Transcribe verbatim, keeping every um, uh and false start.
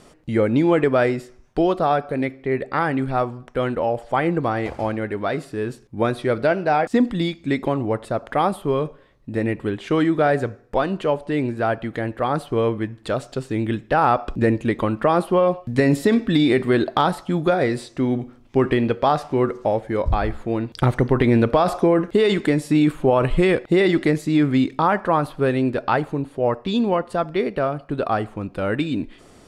your newer device, both are connected and you have turned off Find My on your devices. Once you have done that, simply click on WhatsApp transfer. Then it will show you guys a bunch of things that you can transfer with just a single tap. Then click on transfer. Then simply it will ask you guys to put in the passcode of your iPhone. After putting in the passcode, here you can see for here, here you can see we are transferring the iPhone fourteen WhatsApp data to the iPhone thirteen.